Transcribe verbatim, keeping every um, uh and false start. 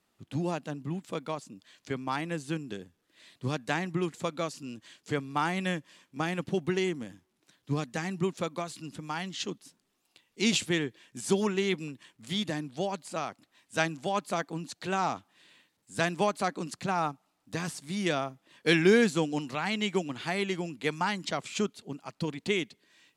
Du hast dein Blut vergossen für meine Sünde. Du hast dein Blut vergossen für meine, meine Probleme. Du hast dein Blut vergossen für meinen Schutz. Ich will so leben, wie dein Wort sagt. Sein Wort sagt uns klar. Sein Wort sagt uns klar, dass wir Erlösung und Reinigung und Heiligung, Gemeinschaft, Schutz und Autorität